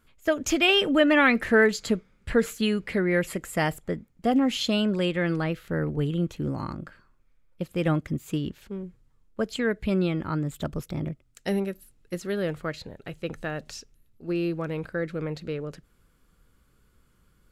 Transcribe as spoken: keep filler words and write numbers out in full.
So today, women are encouraged to pursue career success, but then are shamed later in life for waiting too long if they don't conceive. Mm. What's your opinion on this double standard? I think it's it's really unfortunate. I think that we want to encourage women to be able to